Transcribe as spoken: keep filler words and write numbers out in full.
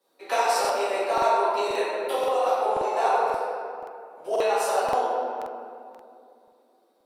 casa, tiene carro, tiene toda la comodidad, buena salud.